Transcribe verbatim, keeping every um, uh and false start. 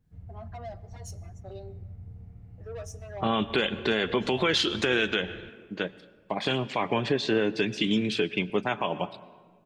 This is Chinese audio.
可能他们也不太喜欢说英语。如果是那种嗯，对对，不不会是，对对对对，法生法国确实整体英语水平不太好吧？